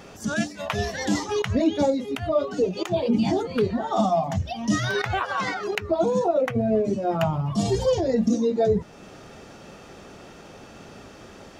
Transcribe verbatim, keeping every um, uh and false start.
Mica i secondi, i secondi no! Povera! Vedi mica i